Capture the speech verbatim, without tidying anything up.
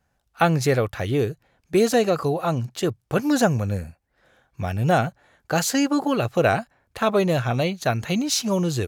आं जेराव थायो बे जायगाखौ आं जोबोद मोजां मोनो, मानोना गासैबो गलाफोरा थाबायनो हानाय जानथायनि सिङावनोजोब।